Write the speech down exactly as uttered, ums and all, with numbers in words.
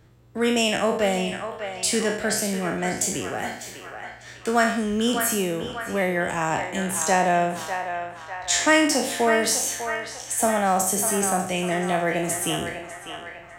Remain open to the person you are meant to be with. The one who meets you where you're at, instead of trying to force someone else to see something they're never going to see.